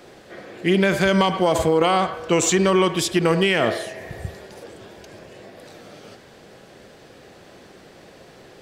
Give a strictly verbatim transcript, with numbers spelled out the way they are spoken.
Είναι θέμα που αφορά το σύνολο της κοινωνίας.